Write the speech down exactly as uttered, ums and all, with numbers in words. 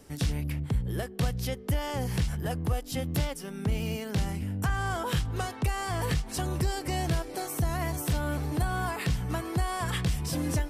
Look what you did, look what you did to me. Like oh my god, 천국은 없던 세상 널 만나 심장